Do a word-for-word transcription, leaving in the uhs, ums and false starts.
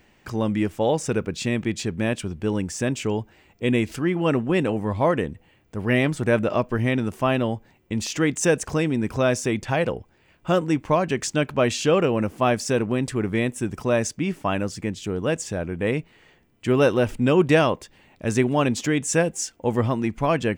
Columbia Falls set up a championship match with Billings Central in a three one win over Hardin. The Rams would have the upper hand in the final in straight sets, claiming the Class A title. Huntley Project snuck by Shoto in a five-set win to advance to the Class B finals against Joliet Saturday. Joliet left no doubt as they won in straight sets over Huntley Project.